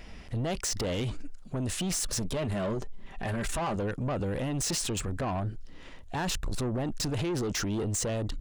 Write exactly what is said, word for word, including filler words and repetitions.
The next day, when the feast was again held, and her father, mother, and sisters were gone, Ashputtel went to the hazel tree and said,